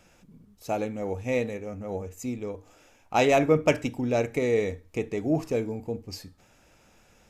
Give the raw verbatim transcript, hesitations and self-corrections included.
salen nuevos géneros, nuevos estilos. ¿Hay algo en particular que, que te guste, algún compositor?